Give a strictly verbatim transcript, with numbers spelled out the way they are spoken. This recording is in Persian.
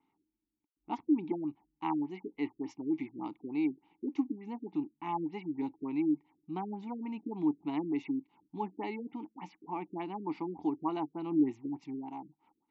وقتی میگم ارزش استثنایی پیشنهاد کنید یا تو بیزنستون ارزش ایجاد کنید، منظورم اینه که مطمئن بشید مشتریاتون از کار کردن با شما خوشحال هستن و لذت میبرن.